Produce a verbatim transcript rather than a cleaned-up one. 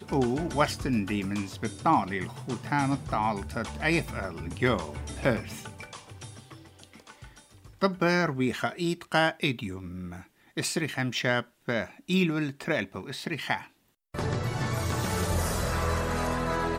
او وستن ديمونز بالطالي الختان الطالتة اي اف ال جو بيرث. طبر ويخايت قا ايديوم اسري خمشاب ايلو التريلبو اسري خا